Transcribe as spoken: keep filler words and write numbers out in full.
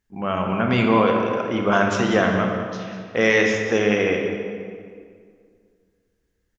Bueno, un amigo, eh, Iván se llama, este,